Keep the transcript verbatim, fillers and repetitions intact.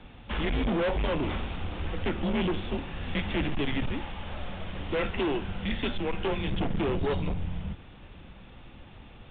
ఎన్ని లోపాలు అంటే టూ వీలర్స్ సీజ్ చేయడం జరిగింది. దాంట్లో జీసస్ వన్ టౌన్ నుంచి ఒక వాహనం